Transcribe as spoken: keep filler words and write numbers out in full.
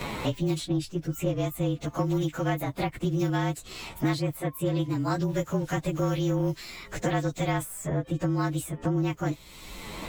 aj finančné inštitúcie viacej to komunikovať, atraktívňovať, snažiť sa cieliť na mladú vekovú kategóriu, ktorá doteraz títo mladí sa tomu nejako